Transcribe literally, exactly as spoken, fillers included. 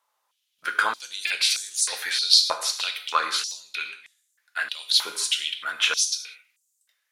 The company had sales offices at Stag Place, London, and Oxford Street, Manchester.